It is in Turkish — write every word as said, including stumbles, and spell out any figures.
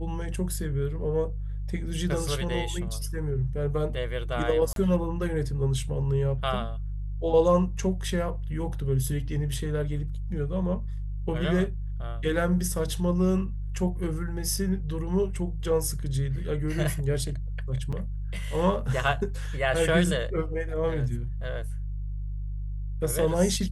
olmayı çok seviyorum ama teknoloji Hızlı bir danışmanı olmayı değişim hiç var. istemiyorum. Yani ben Devir daim inovasyon var. alanında yönetim danışmanlığı yaptım. Ha, O alan çok şey yaptı, yoktu, böyle sürekli yeni bir şeyler gelip gitmiyordu ama o öyle mi? bile Ha. gelen bir saçmalığın çok övülmesi durumu çok can sıkıcıydı. Ya görüyorsun, gerçekten saçma ama Ya ya herkes şöyle övmeye devam evet ediyor. evet Ya sanayi överiz.